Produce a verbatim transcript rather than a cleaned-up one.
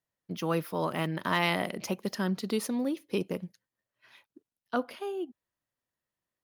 joyful, and I take the time to do some leaf peeping. Okay.